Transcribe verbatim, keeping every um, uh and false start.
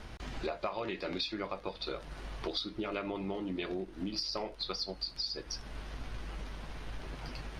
La parole est à Monsieur le rapporteur, pour soutenir l'amendement numéro mille cent soixante-sept.